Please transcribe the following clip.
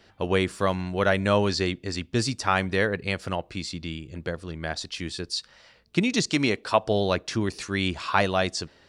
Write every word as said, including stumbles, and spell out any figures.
away from what I know is a is a busy time there at Amphenol P C D in Beverly, Massachusetts. Can you just give me a couple, like two or three highlights of